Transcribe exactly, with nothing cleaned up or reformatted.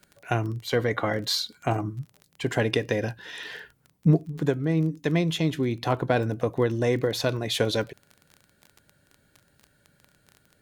um, survey cards um, to try to get data. The main the main change we talk about in the book, where labor suddenly shows up